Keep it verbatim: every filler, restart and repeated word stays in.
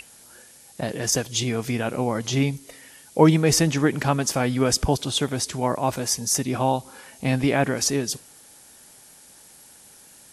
at s f gov dot org. Or you may send your written comments via U S Postal Service to our office in City Hall, and the address is